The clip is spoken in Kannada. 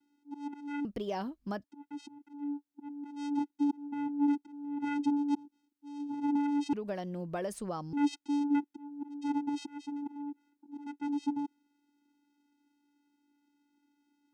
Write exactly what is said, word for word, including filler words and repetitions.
ಪ್ರಿಯಾ ಮತ್ ರುಗಳನ್ನು ಬಳಸುವ